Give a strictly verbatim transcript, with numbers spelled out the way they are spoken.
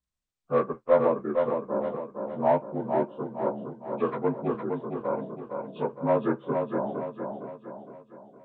हैदराबाद देख सकता हूँ, नागपुर देख सकता हूँ, जबलपुर देख सकता हूँ, सतना देख सकता हूँ।